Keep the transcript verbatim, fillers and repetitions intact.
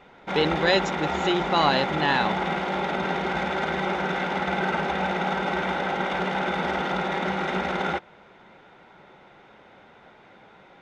Bin red with C five now.